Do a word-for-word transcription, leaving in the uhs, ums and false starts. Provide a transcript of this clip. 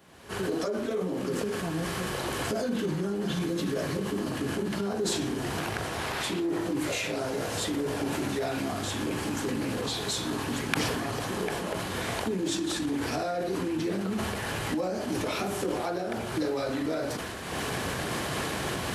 وقدرهم قدرهم فأنتم يا وزيرة بأهلكم أن تكون هذا سلوك سلوككم في الشارع، سلوككم في الجامعة، سلوككم في المدرسة، سلوككم في المجتمعات الأخرى، كل سلوك هادئ من جانب ويتحفظ على الواجبات